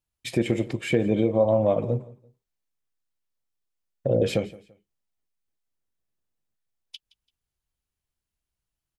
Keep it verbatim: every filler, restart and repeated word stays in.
İşte çocukluk şeyleri falan vardı. Ee, şey,